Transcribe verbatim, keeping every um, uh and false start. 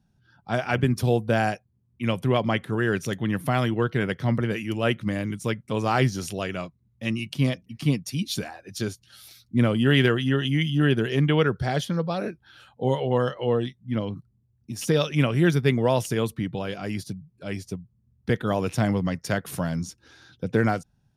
I, I've been told that, you know, throughout my career, it's like when you're finally working at a company that you like, man, it's like those eyes just light up, and you can't, you can't teach that. It's just, you know, you're either, you're, you, you're either into it or passionate about it, or, or, or, you know, sale, you know, here's the thing. We're all salespeople. I, I used to, I used to bicker all the time with my tech friends that they're not